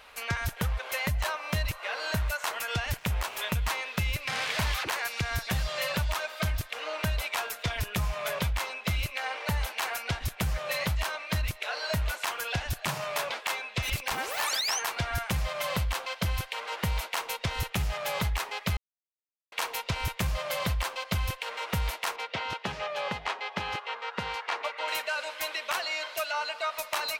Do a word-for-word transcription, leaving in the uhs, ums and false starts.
top Pali